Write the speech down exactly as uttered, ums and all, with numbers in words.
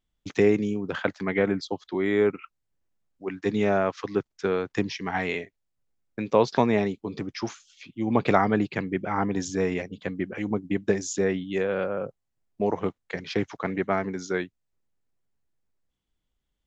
تاني ودخلت مجال السوفت وير، والدنيا فضلت آه، تمشي معايا يعني. انت اصلا يعني كنت بتشوف يومك العملي كان بيبقى عامل ازاي؟ يعني كان بيبقى يومك بيبدأ ازاي؟ آه، مرهق يعني؟ شايفه كان بيبقى عامل ازاي؟